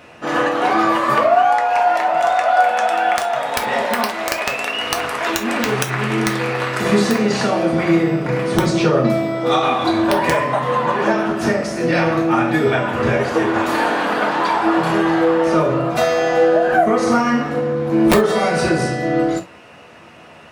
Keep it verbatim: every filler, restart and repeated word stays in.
If you sing this song with me in Swiss German. Ah, uh, okay. You have to text it. Yeah, I do have to text it. So, first line, first line says,